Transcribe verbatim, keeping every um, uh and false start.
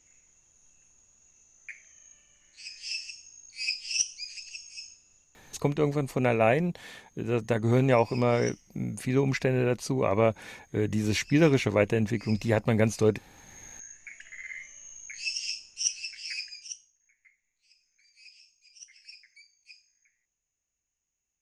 Es kommt irgendwann von allein, da, da gehören ja auch immer viele Umstände dazu, aber äh, diese spielerische Weiterentwicklung, die hat man ganz deutlich.